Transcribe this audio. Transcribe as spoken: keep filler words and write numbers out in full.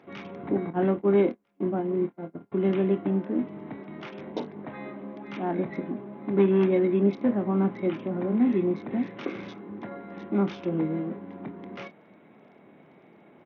খুব ভালো করে বানিয়ে পাতা খুলে গেলে কিন্তু তাহলে বেরিয়ে যাবে জিনিসটা, তখন আর সেদ্ধ হবে না, জিনিসটা নষ্ট হয়ে যাবে।